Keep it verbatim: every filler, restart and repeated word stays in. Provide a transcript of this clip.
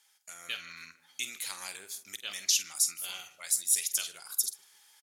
ähm, ja. in Cardiff mit ja. Menschenmassen von, ja. weiß nicht, sechzig ja. oder achtzig.